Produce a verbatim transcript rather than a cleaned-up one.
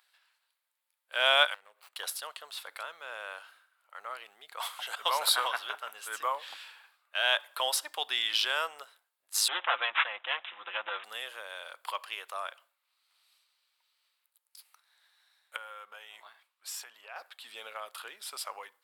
Euh, une autre question, comme ça fait quand même euh, une heure et demie qu'on c'est bon, ça passe vite en estime. C'est bon. Euh, conseil pour des jeunes dix-huit à vingt-cinq ans qui voudraient devenir euh, propriétaires. Euh, ben, ouais. C'est l'I A P qui vient de rentrer. Ça, ça va être